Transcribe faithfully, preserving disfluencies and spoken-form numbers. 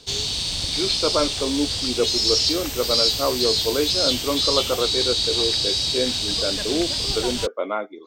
Just abans del nucli de població, entre Benasau i Alcoleja, entronca la carretera C B set-cents vuitanta-u procedent de Penàguila.